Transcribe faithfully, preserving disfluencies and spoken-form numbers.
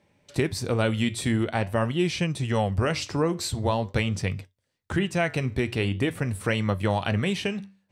Tips allow you to add variation to your brush strokes while painting. Krita can pick a different frame of your animation,